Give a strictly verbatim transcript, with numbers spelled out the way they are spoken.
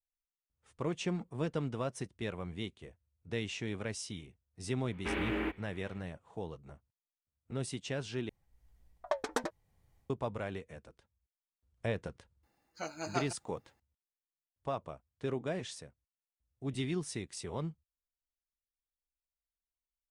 Впрочем, в этом двадцать первом веке, да еще и в России, зимой без них, наверное, холодно. Но сейчас жили... Вы побрали этот. Этот. Дресс-код. Папа, ты ругаешься? Удивился Иксион.